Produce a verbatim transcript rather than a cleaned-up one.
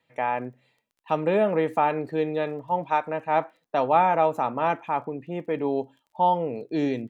การทำเรื่อง refund คืนเงินห้องพักนะครับแต่ว่าเราสามารถพาคุณพี่ไปดูห้องอื่น